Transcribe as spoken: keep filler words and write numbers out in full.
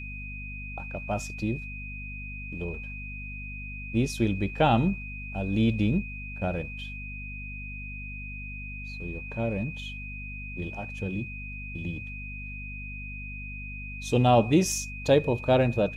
a capacitive load. This will become a leading current. So your current will actually lead. So now this type of current that